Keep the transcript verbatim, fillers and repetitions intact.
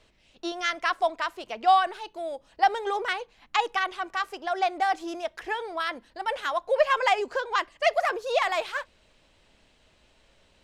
อีงานกราฟงกราฟิกอะโยนให้กูแล้วมึงรู้ไหมไอการทำกราฟิกแล้วเรนเดอร์ทีเนี่ยครึ่งวันแล้วมันหาว่ากูไปทำอะไรอยู่ครึ่งวันแล้วกูทำเหี้ยอะไรฮะ